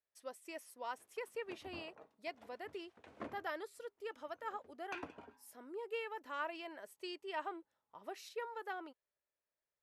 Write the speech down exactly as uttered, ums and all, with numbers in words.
स्वस्य स्वास्थ्यस्य विषये यत् वदति तदनुसृत्य भवतः उदरं सम्यगेव धारयन् अस्तीति अहम् अवश्यं वदामि।